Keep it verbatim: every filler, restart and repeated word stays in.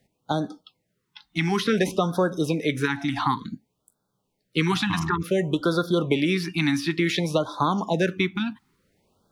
And emotional discomfort isn't exactly harm. Emotional discomfort because of your beliefs in institutions that harm other people